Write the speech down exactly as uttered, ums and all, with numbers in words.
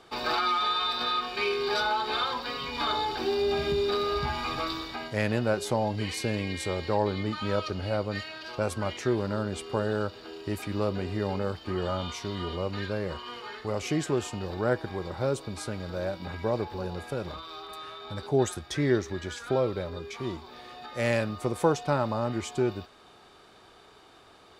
And in that song he sings, uh, darling, meet me up in heaven. That's my true and earnest prayer. If you love me here on earth, dear, I'm sure you'll love me there. Well, she's listening to a record with her husband singing that and her brother playing the fiddle. And of course the tears would just flow down her cheek. And for the first time I understood that